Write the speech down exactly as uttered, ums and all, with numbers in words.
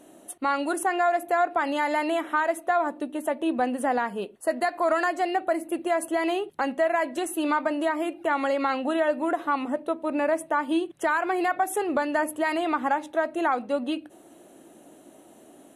मांगूर सांगाव रस्त्यावर पाणी आल्याने हा रस्ता वाहतुकीसाठी बंद झाला आहे। सध्या कोरोनाजन्य परिस्थिती असल्याने आंतरराज्य सीमाबंदी आहे, त्यामुळे मांगूर येळगुड हा महत्त्वपूर्ण रस्ता ही चार महिन्यापासून बंद असल्याने महाराष्ट्रातील औद्योगिक